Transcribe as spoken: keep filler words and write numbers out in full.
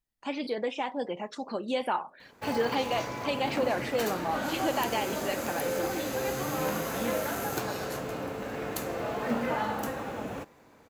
他是觉得沙特给他出口椰枣，他觉得他应该他应该收点税了吗？这个大家一直在开玩笑。